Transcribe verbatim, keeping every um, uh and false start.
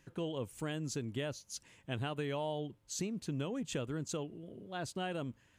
circle of friends and guests and how they all seem to know each other. And so last night I'm